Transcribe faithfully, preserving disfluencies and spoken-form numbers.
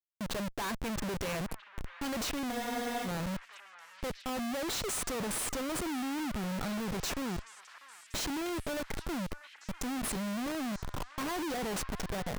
jumped back into the dance, and the tree moved. But although she stood as still as a moonbeam under the tree, she knew they were coming, dancing, nearly all the others put together.